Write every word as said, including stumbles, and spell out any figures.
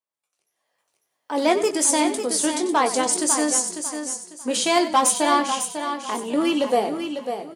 A lengthy dissent was written by Justices Michel Bastarache and Louis Lebel.